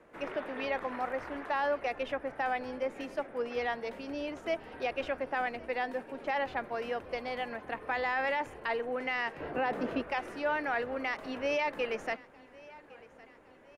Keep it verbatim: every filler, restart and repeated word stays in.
Esto tuviera como resultado que aquellos que estaban indecisos pudieran definirse y aquellos que estaban esperando escuchar hayan podido obtener en nuestras palabras alguna ratificación o alguna idea que les